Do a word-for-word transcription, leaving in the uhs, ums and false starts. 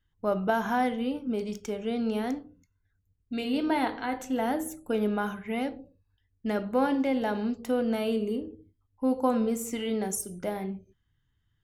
wa bahari Mediterranean, milima ya Atlas kwenye Maghreb na bonde la mto Naili huko Misri na Sudan.